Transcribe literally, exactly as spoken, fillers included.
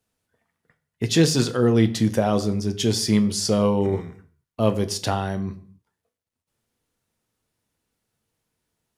it just is early two thousands. It just seems so mm. of its time.